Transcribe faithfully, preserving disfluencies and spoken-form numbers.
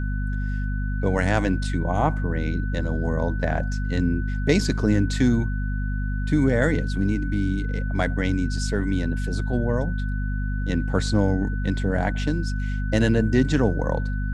But we're having to operate in a world that in basically in two two areas. We need to be, my brain needs to serve me in the physical world, in personal interactions, and in a digital world.